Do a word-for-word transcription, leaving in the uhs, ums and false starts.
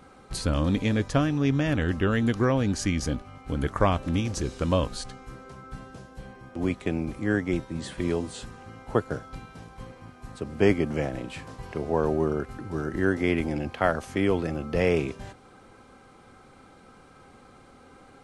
Sown in a timely manner during the growing season when the crop needs it the most. We can irrigate these fields quicker. It's a big advantage to where we're, we're irrigating an entire field in a day.